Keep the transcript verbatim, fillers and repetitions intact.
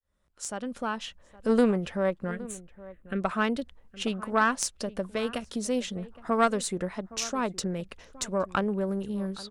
A sudden flash illumined her ignorance, and behind it she grasped at the vague accusation her other suitor had tried to make to her unwilling ears.